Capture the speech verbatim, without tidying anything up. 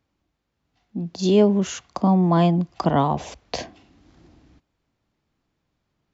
девушка майнкрафт